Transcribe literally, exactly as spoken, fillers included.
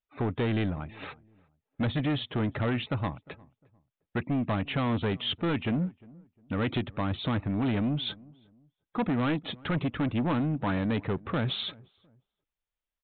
for Daily Life. Messages to encourage the heart. Written by Charles H. Spurgeon, narrated by Scythen Williams. Copyright twenty twenty-one by Anako Press.